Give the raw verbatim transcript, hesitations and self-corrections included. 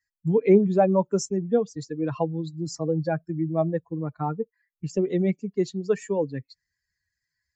Bu en güzel noktası ne biliyor musun? İşte böyle havuzlu, salıncaklı bilmem ne kurmak abi. İşte bu emeklilik yaşımızda şu olacak.